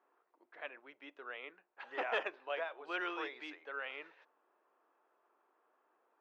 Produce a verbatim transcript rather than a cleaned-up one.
Granted, we beat the rain. Yeah, like that was literally crazy. beat the rain.